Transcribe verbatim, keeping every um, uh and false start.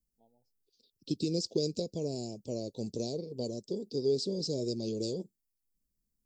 ¿Tú tienes cuenta para, para comprar barato todo eso? O sea, de mayoreo.